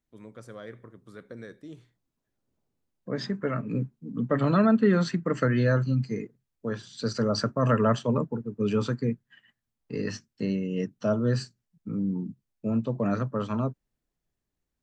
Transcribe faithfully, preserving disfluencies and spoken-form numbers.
pues nunca se va a ir porque pues depende de ti. Pues sí, pero mm, personalmente yo sí preferiría a alguien que pues este, la sepa arreglar sola, porque pues yo sé que este, tal vez mm, junto con esa persona